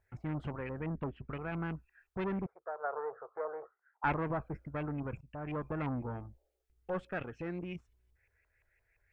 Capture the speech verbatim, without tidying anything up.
sobre el evento y su programa, pueden visitar las redes sociales arroba Festival Universitario del Hongo. Oscar Reséndiz,